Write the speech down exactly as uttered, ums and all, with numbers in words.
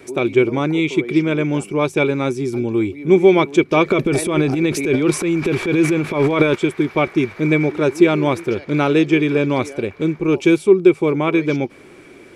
al Germaniei și crimele monstruoase ale nazismului. Nu vom accepta ca persoane din exterior să interfereze în favoarea acestui partid, în democrația noastră, în alegerile noastre, în procesul de formare democratică.